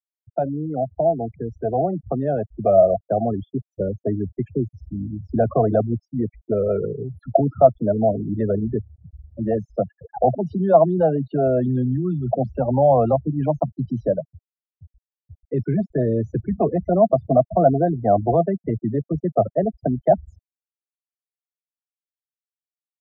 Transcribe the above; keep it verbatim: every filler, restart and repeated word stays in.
famille, enfants, donc euh, c'est vraiment une première. Et puis bah alors clairement les chiffres, ça, ça existe quelque chose. Si, si l'accord il aboutit et puis que euh, ce contrat finalement il est validé. Yes. On continue Armin avec euh, une news concernant euh, l'intelligence artificielle. Et tout juste c'est, c'est plutôt étonnant parce qu'on apprend la nouvelle via un brevet qui a été déposé par Electronic Arts.